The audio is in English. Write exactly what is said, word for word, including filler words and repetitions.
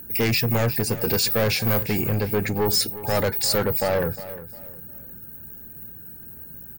Certification mark is at the discretion of the individual product certifier.